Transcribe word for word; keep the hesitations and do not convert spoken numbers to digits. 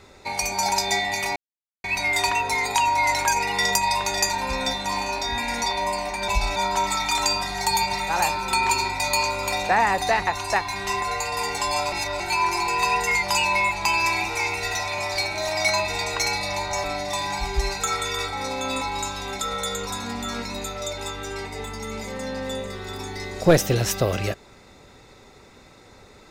Tää, tää, tää. Questa è la storia.